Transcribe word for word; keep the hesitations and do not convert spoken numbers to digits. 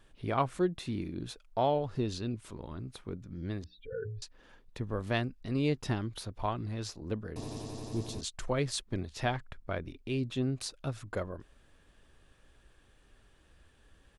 He offered to use all his influence with the ministers to prevent any attempts upon his liberty, which has twice been attacked by the agents of government.